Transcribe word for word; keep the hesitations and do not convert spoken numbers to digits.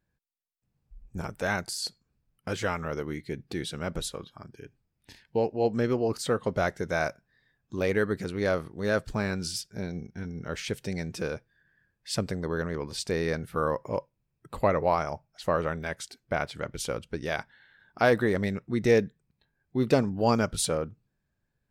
Now that's a genre that we could do some episodes on, dude. Well, well, maybe we'll circle back to that later because we have we have plans and, and are shifting into something that we're going to be able to stay in for a, a, quite a while as far as our next batch of episodes. But yeah, I agree. I mean, we did, we've done one episode